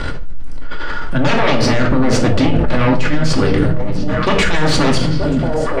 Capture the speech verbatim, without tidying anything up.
Another example is the DeepL translator. It translates